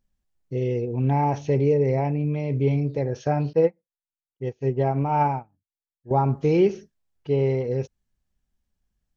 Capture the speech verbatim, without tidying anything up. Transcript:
eh, una serie de anime bien interesante que se llama One Piece, que es